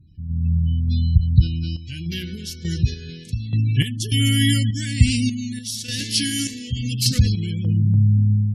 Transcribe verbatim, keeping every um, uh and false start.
And they whisper into your brain, they set you on the treadmill.